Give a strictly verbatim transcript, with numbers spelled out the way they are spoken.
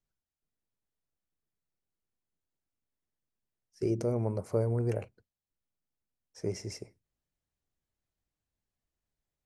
Sí, todo el mundo fue muy viral. Sí, sí, sí.